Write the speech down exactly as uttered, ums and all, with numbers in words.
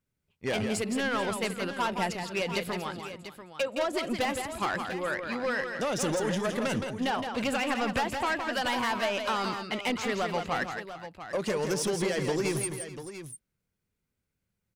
Yeah. And he said, no, no, no, we'll save it for the podcast because we had different ones. It wasn't Best Park. You were, you were. No, I said, what would you recommend? No, because I have a Best Park, but then I have a um an entry level park. Okay, well, this will be, I believe.